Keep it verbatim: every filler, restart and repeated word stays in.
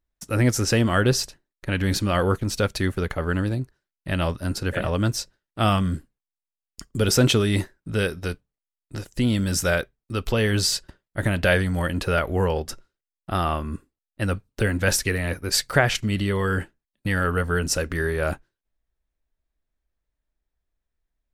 I think it's the same artist, kind of doing some of the artwork and stuff too for the cover and everything, and all and some different okay. elements. Um, but essentially, the the the theme is that the players are kind of diving more into that world, um, and the, they're investigating this crashed meteor near a river in Siberia.